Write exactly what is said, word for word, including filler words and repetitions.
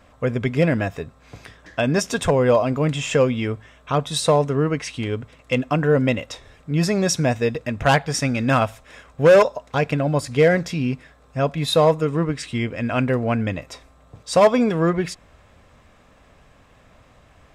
or the beginner method. In this tutorial, I'm going to show you how to solve the Rubik's Cube in under a minute. Using this method and practicing enough will, I can almost guarantee, help you solve the Rubik's Cube in under one minute. Solving the Rubik's